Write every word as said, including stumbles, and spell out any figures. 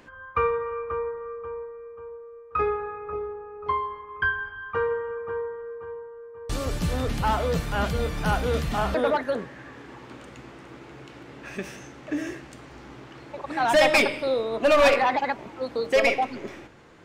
Sepi, no lo voy. Sepi.